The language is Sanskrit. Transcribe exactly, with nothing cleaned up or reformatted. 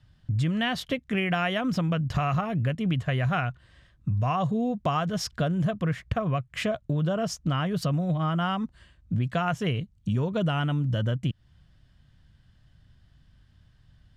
जिम्नास्टिक् क्रीडायां सम्बद्धाः गतिविधयः बाहू-पादस्कन्ध-पृष्ठ-वक्ष-उदरस्नायुसमूहानां विकासे योगदानं ददति।